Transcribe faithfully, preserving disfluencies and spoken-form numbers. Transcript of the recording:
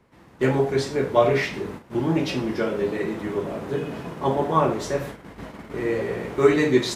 demokrasi ve barıştı. Bunun için mücadele ediyorlardı. Ama maalesef e, öyle bir